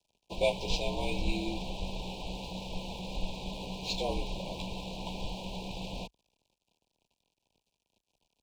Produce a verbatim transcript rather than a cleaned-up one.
back the same way you started from.